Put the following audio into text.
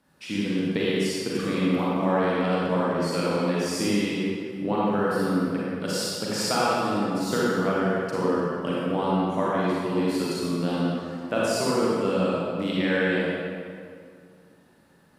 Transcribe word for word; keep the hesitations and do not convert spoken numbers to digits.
even debates between one party and another party. So when they see one person espousing certain rhetoric toward like one party's belief system, then that's sort of the the area